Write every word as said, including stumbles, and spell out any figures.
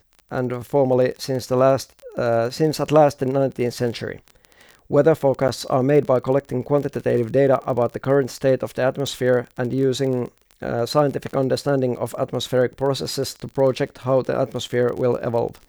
and formally since the last uh, since at last the nineteenth century. Weather forecasts are made by collecting quantitative data about the current state of the atmosphere and using uh, scientific understanding of atmospheric processes to project how the atmosphere will evolve.